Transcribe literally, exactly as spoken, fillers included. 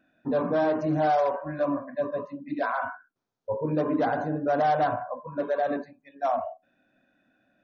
محدثاتها وكل محدثة بدعة وكل بدعة ضلالة وكل ضلالة في النار.